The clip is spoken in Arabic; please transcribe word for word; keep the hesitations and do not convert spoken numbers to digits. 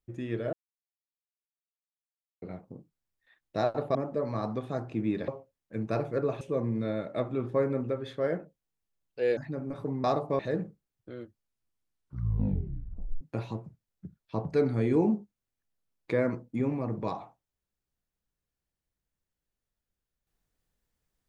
كتيرة. انت عارف مادة مع الدفعة الكبيرة، انت عارف ايه اللي حصل قبل الفاينل ده بشوية؟ ايه. احنا بناخد معرفة حلو، مم. حط حاطينها يوم كام؟ يوم أربعة.